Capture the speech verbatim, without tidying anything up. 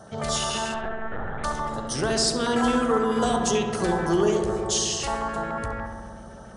Address my neurological glitch.